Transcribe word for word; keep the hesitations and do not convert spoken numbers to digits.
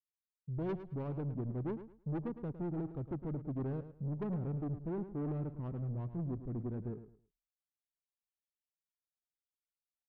Base வாதம் என்பது முக தசைகளை கட்டுப்படுத்துகிற முக நரம்பின் செயல் கோளாறு காரணமாக ஏற்படுகிறது.